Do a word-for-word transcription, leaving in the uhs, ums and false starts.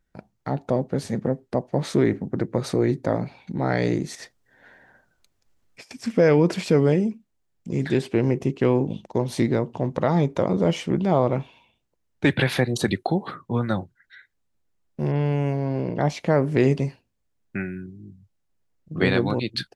a top, assim, pra, pra possuir, pra poder possuir e tal. Mas se tiver outros também, e Deus permitir que eu consiga comprar, então eu acho da hora. Tem preferência de cor ou não? Hum, acho que a verde, Hum, verde verde é é bonito. bonito.